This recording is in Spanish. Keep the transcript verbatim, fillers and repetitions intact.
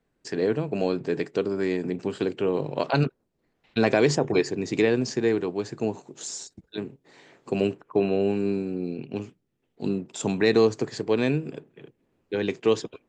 cerebro, como el detector de, de impulso electro... Ah, no, en la cabeza puede ser, ni siquiera en el cerebro, puede ser como, como un, como un, un, un sombrero, estos que se ponen, los electrodos.